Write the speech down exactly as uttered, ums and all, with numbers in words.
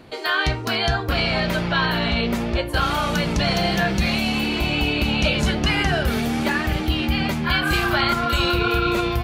And I will wear the fight. It's always been our dream. Asian food, gotta eat it. It's you and me.